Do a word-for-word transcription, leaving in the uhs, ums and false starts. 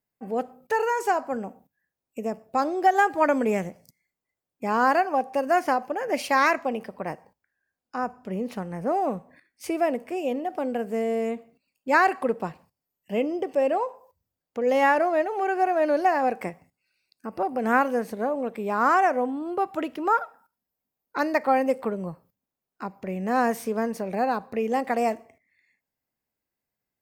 ஒருத்தர் தான் சாப்பிட்ணும். இதை பங்கெல்லாம் போட முடியாது. யாரும் ஒருத்தர் தான் சாப்பிட்ணும், அதை ஷேர் பண்ணிக்கக்கூடாது அப்படின்னு சொன்னதும் சிவனுக்கு என்ன பண்ணுறது, யாருக்கு கொடுப்பார்? ரெண்டு பேரும், பிள்ளையாரும் வேணும் முருகரும் வேணும்ல அவருக்கு. அப்போ இப்போ நாரதர் சொல்கிறார், உங்களுக்கு யாரை ரொம்ப பிடிக்குமோ அந்த குழந்தைக்கு கொடுங்க அப்படின்னா சிவன் சொல்கிறார், அப்படிலாம் கிடையாது.